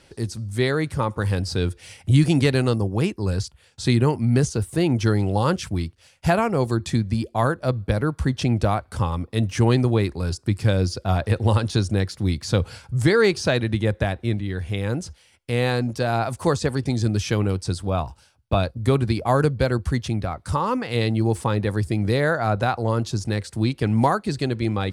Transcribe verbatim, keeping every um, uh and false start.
It's very comprehensive. You can get in on the wait list so you don't miss a thing during launch week. Head on over to the art of better preaching dot com and join the wait list because uh, it launches next week. So very excited to get that into your hands. And uh, of course, everything's in the show notes as well. But go to the art of better preaching dot com and you will find everything there. Uh, that launches next week. And Mark is going to be my